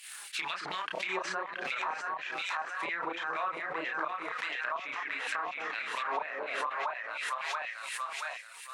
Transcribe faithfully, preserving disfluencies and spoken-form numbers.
She must not feel something of the fear which brought her in, that she should be frightened and run away, run away, run away, run away.